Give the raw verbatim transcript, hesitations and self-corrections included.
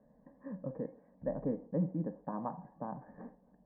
okay then okay then you see the stomach star